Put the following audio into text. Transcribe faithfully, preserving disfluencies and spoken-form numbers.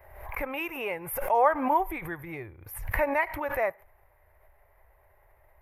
comedians, or movie reviews. Connect with at